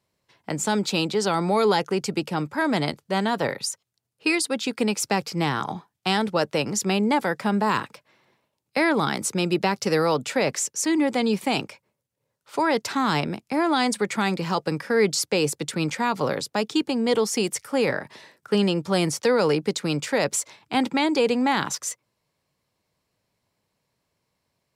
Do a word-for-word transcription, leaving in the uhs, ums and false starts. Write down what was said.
And some changes are more likely to become permanent than others. Here's what you can expect now, and what things may never come back. Airlines may be back to their old tricks sooner than you think. For a time, airlines were trying to help encourage space between travelers by keeping middle seats clear, cleaning planes thoroughly between trips, and mandating masks.